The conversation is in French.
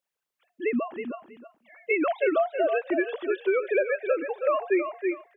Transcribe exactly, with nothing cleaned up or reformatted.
Les morts, les morts, les morts. Et non seulement c'est la reste, mais c'est sûr que la reste, la reste,